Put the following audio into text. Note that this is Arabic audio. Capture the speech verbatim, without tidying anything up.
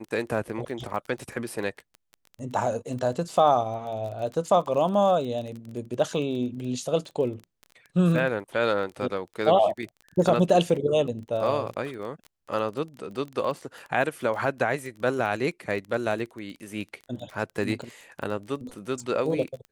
انت انت هت... ممكن حرفيا تتحبس هناك. انت ه... انت هتدفع هتدفع غرامة يعني ب- بدخل باللي اشتغلت كله. فعلا فعلا، انت لو كده مش اه، بيه. تدفع انا مئة ألف ريال انت. اه ايوه، انا ضد ضد اصلا. عارف لو حد عايز يتبلى عليك هيتبلى عليك ويأذيك انت حتى دي. انك انا ضد ضد بسهولة قوي. كده.